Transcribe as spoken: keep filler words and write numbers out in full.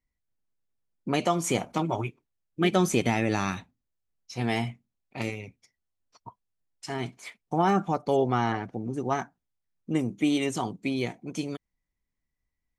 ไม่ต้องเสียต้องบอกว่าไม่ต้องเสียดายเวลาใช่ไหมเออ ใช่เพราะว่าพอโตมาผมรู้สึกว่าหนึ่งปีหรือสองปีอ่ะจริงๆ